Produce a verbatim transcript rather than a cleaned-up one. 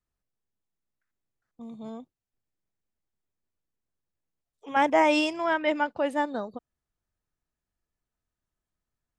Uhum. Mas daí não é a mesma coisa, não.